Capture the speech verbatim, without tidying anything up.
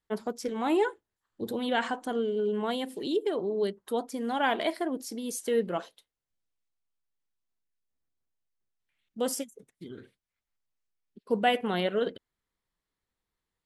تحطي المية، وتقومي بقى حاطة المية فوقيه وتوطي النار على الآخر وتسيبيه يستوي براحته. بصي يا ستي، كوباية مية الرز.